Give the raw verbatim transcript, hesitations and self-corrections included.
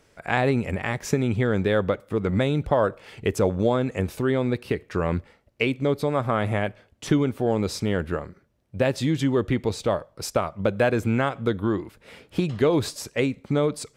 adding and accenting here and there, but for the main part, it's a one and three on the kick drum, eighth notes on the hi-hat, two and four on the snare drum. That's usually where people start stop, but that is not the groove. He ghosts eighth notes